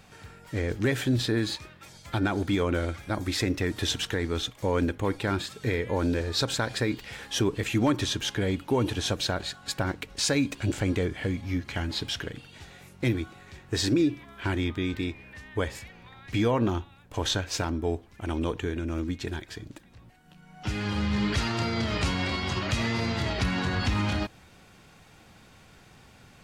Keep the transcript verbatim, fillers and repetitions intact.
uh, references, and that will be on a that will be sent out to subscribers on the podcast uh, on the Substack site. So if you want to subscribe, go onto the Substack site and find out how you can subscribe. Anyway, this is me, Harry Brady, with Bjorna Possa Sambo, and I'll not do it in a Norwegian accent.